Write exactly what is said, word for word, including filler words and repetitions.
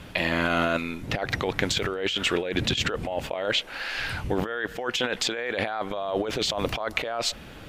and tactical considerations related to strip mall fires. We're very fortunate today to have uh, with us on the podcast